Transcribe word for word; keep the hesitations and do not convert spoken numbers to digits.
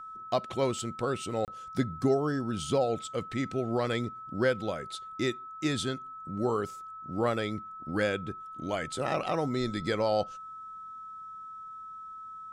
up close and personal the gory results of people running red lights. It isn't worth running red lights. And I, I don't mean to get all